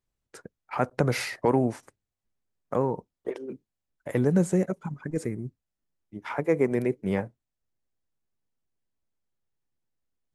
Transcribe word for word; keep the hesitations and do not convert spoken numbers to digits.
حتى مش حروف. اه ال- اللي انا ازاي افهم حاجه زي دي؟ دي حاجه جننتني يعني.